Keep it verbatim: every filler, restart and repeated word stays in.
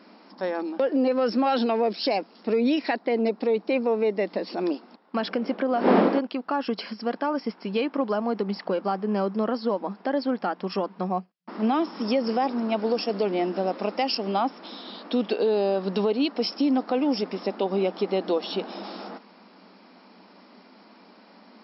Постоянно. Невозможно взагалі проїхати, не пройти, ви видите самі. Мешканці прилеглих будинків кажуть, зверталися з цією проблемою до міської влади неодноразово, та результату жодного. У нас є звернення, було ще до Ленделя, про те, що в нас тут е, в дворі постійно калюжі після того, як іде дощ.